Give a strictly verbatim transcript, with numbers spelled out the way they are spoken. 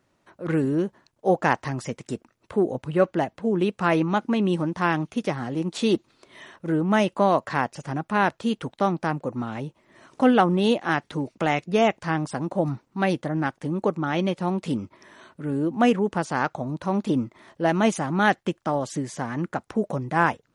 หรือโอกาสทางเศรษฐกิจผู้อพยพและผู้ลี้ภัยมักไม่มีหนทางที่จะหาเลี้ยงชีพหรือไม่ก็ขาดสถานภาพที่ถูกต้องตามกฎหมายคนเหล่านี้อาจถูกแปลกแยกทางสังคมไม่ตระหนักถึงกฎหมายในท้องถิ่นหรือไม่รู้ภาษาของท้องถิ่นและไม่สามารถติดต่อสื่อสารกับผู้คนได้